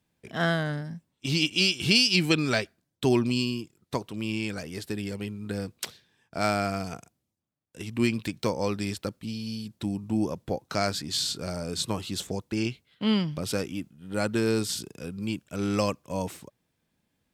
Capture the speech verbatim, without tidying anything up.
Uh. He, he he even like told me, talked to me like yesterday. I mean the uh he doing TikTok all this, tapi to do a podcast is uh, it's not his forte. Mm. Pasal it rather uh, need a lot of